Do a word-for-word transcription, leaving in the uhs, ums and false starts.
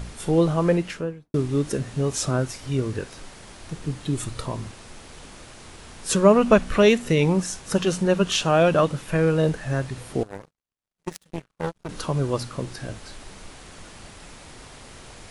Full how many treasures the woods and hillsides yielded. That would do for Tom. Surrounded by playthings such as never child out of fairyland had before, it is to be hoped that Tommy was content.